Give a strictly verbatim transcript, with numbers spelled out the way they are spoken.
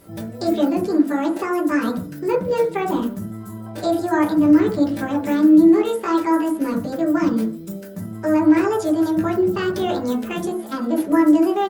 If you're looking for a solid bike, look no further. If you are in the market for a brand new motorcycle, this might be the one. Low mileage is an important factor in your purchase, and this one delivers